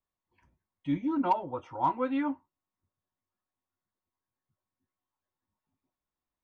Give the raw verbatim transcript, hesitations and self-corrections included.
Do you know what's wrong with you?